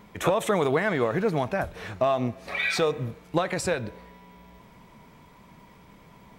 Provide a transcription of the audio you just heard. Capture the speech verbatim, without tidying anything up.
twelve string with a whammy bar, who doesn't want that? Um, so, like I said,